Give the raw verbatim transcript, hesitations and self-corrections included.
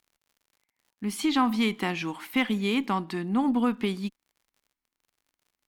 Le six janvier est un jour férié dans de nombreux pays.